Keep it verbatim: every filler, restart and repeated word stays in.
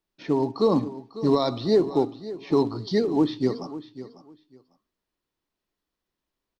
Шьоукы иуаа бзиақәоуп, шьоукгьы ус иҟам.